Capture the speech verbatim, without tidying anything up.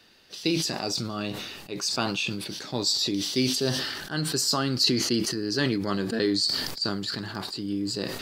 theta as my expansion for cos two theta, and for sine two theta there's only one of those, so I'm just going to have to use it